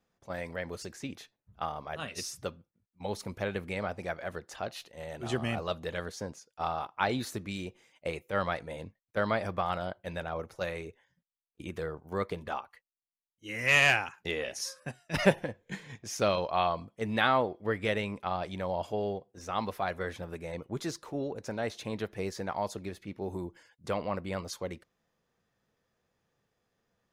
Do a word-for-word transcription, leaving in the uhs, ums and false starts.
playing Rainbow Six Siege. Um, I, nice. It's the most competitive game I think I've ever touched, and Who's your uh, main? I loved it ever since. Uh, I used to be a Thermite main, Thermite, Hibana, and then I would play either Rook and Doc. Yeah. Yes. So, um, and now we're getting, uh, you know, a whole zombified version of the game, which is cool. It's a nice change of pace, and it also gives people who don't want to be on the sweaty